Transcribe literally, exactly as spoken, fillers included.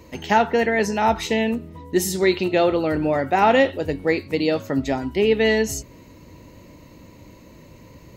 A calculator as an option. This is where you can go to learn more about it with a great video from John Davis.